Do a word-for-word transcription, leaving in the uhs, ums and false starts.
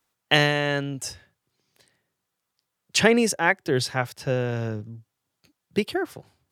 And Chinese actors have to be careful.